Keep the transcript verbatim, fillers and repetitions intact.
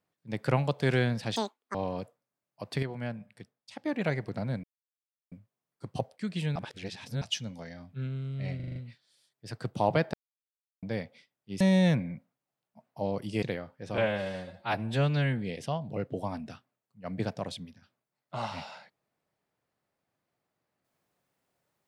근데 그런 것들은 사실 네. 어 어떻게 보면 그 차별이라기보다는 그 법규 기준을 맞추는 거예요. 음. 네. 그래서 그 법에 따른데 이는 어 이게 그래요. 그래서 네. 안전을 위해서 뭘 보강한다. 연비가 떨어집니다. 아. 네.